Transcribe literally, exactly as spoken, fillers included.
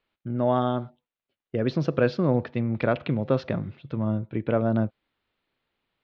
No a ja by som sa presunul k tým krátkym otázkam, čo tu máme pripravené.